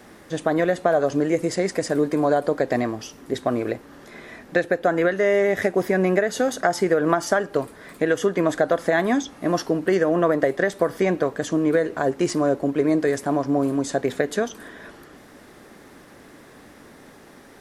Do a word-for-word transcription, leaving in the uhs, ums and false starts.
españoles para dos mil dieciséis, que es el último dato que tenemos disponible. Respecto al nivel de ejecución de ingresos, ha sido el más alto en los últimos catorce años. Hemos cumplido un noventa y tres por ciento, que es un nivel altísimo de cumplimiento, y estamos muy, muy satisfechos.